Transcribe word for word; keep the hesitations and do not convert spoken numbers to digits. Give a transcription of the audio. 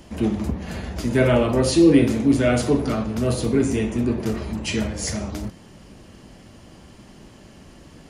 Tutti. Si terrà la prossima udienza in cui sarà ascoltato il nostro presidente, il dottor Cucci Alessandro.